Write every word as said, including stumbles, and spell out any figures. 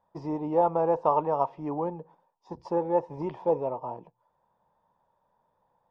Tiziri mi ara teɣli ɣef yiwen, tettarra-t d ilef aderɣal.